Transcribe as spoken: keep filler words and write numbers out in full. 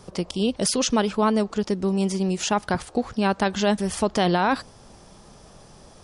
Susz marihuany ukryty był między innymi w szafkach w kuchni, a także w fotelach.